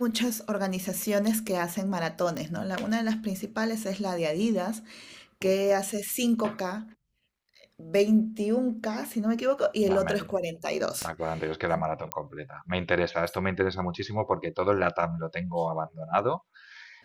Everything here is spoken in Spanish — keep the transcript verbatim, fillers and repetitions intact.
muchas organizaciones que hacen maratones, ¿no? La- una de las principales es la de Adidas, que hace cinco K, veintiún K, si no me equivoco, y el La, otro es me- cuarenta y dos. la cuarenta y dos que es la maratón completa. Me interesa, esto me interesa muchísimo porque todo el LATAM lo tengo abandonado